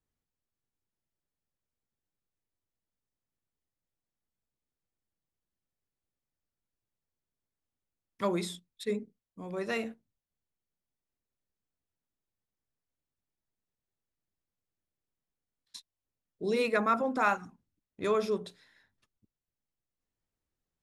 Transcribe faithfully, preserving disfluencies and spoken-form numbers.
Ou isso, sim, uma boa ideia. Liga-me à vontade. Eu ajudo.